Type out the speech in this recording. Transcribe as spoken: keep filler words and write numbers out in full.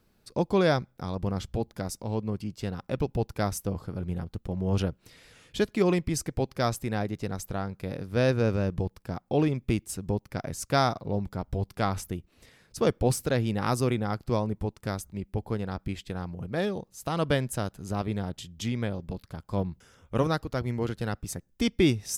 z okolia, alebo náš podcast ohodnotíte na Apple podcastoch, veľmi nám to pomôže. Všetky olympijské podcasty nájdete na stránke w w w bodka olympic bodka es ka lomka podcasty. Svoje postrehy, názory na aktuálny podcast mi pokojne napíšte na môj mail stanobencat zavináč gmail bodka com. Rovnako tak mi môžete napísať tipy,